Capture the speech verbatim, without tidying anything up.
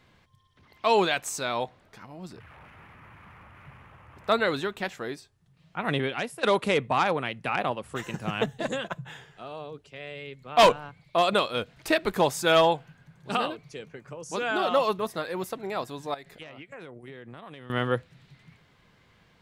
Oh, that's Cell. God, what was it? Thunder, it was your catchphrase. I don't even. I said okay, bye when I died all the freaking time. Okay, bye. Oh, oh uh, no, uh, typical Cell. Oh, typical Cell. No, no, no, it's not. It was something else. It was like. Yeah, uh, you guys are weird, and I don't even remember.